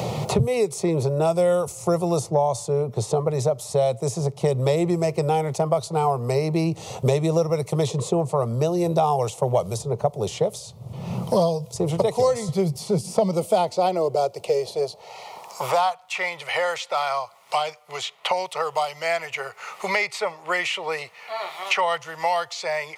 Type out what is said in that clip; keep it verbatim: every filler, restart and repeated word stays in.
To me, it seems another frivolous lawsuit because somebody's upset. This is a kid maybe making nine or ten bucks an hour, maybe, maybe a little bit of commission, suing for a million dollars for what, missing a couple of shifts? Well, seems ridiculous. According to, to some of the facts I know about the case is that change of hairstyle by, was told to her by a manager who made some racially mm-hmm. charged remarks saying,